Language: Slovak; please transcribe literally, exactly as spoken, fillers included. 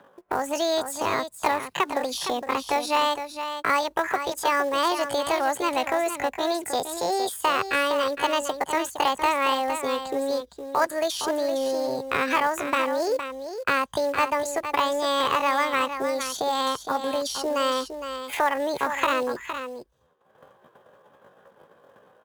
pozrieť troška bližšie, pretože je pochopiteľné, že tieto rôzne vekové skupiny detí sa aj na internete potom stretávajú s nejakými odlišnými hrozbami a tým pádom sú pre ne relevantnejšie odlišné formy ochrany.